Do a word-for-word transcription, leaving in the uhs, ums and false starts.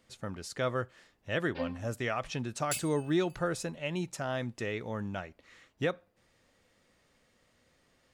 from Discover, everyone has the option to talk to a real person anytime, day or night. Yep.